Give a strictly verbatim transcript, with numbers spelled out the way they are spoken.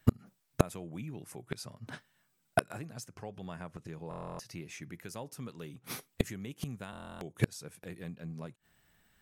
That's all we will focus on. I think that's the problem I have with the whole identity issue, because ultimately, if you're making that focus, if, and, and like